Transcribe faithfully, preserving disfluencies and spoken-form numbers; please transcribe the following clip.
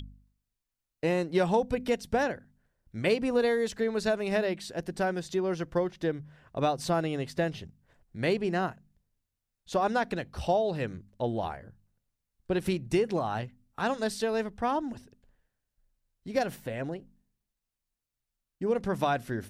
And you hope it gets better. Maybe Ladarius Green was having headaches at the time the Steelers approached him about signing an extension. Maybe not. So I'm not going to call him a liar. But if he did lie, I don't necessarily have a problem with it. You got a family. You want to provide for your